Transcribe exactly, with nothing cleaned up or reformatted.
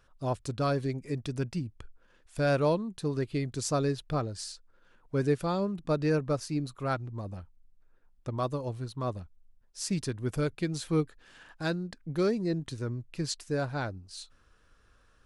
after diving into the deep, fared on till they came to Saleh's palace, where they found Badr Basim's grandmother, the mother of his mother, seated with her kinsfolk, and, going in to them, kissed their hands.